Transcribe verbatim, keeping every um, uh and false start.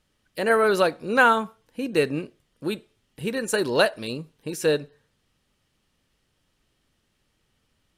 And everybody was like, no, he didn't. We he didn't say let me. He said